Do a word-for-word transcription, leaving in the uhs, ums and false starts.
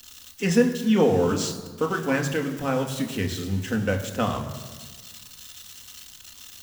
Isn't yours? Herbert glanced over the pile of suitcases and turned back to Tom.